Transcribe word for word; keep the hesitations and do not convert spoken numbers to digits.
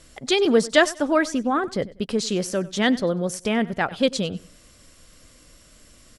Ginny was just the horse he wanted, because she is so gentle and will stand without hitching.